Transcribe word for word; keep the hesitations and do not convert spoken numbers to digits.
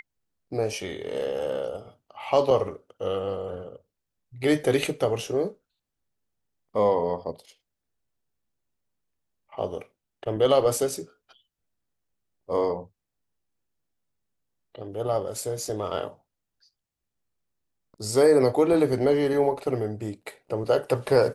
ماشي. آه، حضر آه، الجيل التاريخي بتاع برشلونة. اه اه حاضر. حضر. كان بيلعب أساسي. اه كان بيلعب أساسي معاهم. ازاي؟ أنا كل اللي في دماغي ليهم أكتر من بيك. أنت متأكد؟ طب